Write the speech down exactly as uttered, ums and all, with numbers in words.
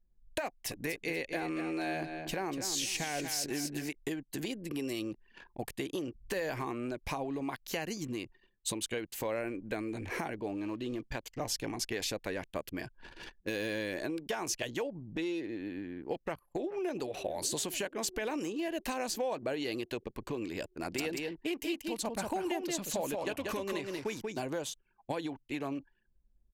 Det är en eh, kranskärlsutvidgning och det är inte han Paolo Macchiarini som ska utföra den den här gången, och det är ingen petflaska man ska ersätta hjärtat med. Eh, en ganska jobbig eh, operation ändå, Hans, och så försöker de spela ner det Taras Wahlberg och gänget uppe på Kungligheterna. Det är en, ja, det är en titthållsoperation, det är inte så farligt. Jag tror kungen är skitnervös och har gjort i de